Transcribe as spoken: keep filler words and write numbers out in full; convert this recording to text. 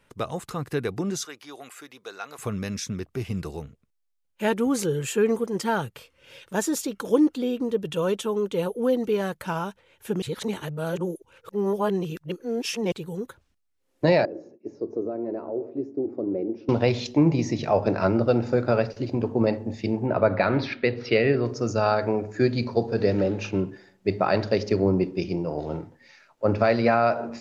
Beauftragter der Bundesregierung für die Belange von Menschen mit Behinderung. Herr Dusel, schönen guten Tag. Was ist die grundlegende Bedeutung der U N B R K für mich? Naja, es ist sozusagen eine Auflistung von Menschenrechten, die sich auch in anderen völkerrechtlichen Dokumenten finden, aber ganz speziell sozusagen für die Gruppe der Menschen mit Beeinträchtigungen, mit Behinderungen. Und weil ja